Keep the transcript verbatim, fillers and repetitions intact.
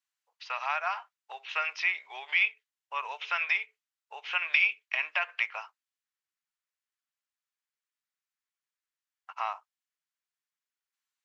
सहारा, option C गोबी और option D option D Antarctica. हाँ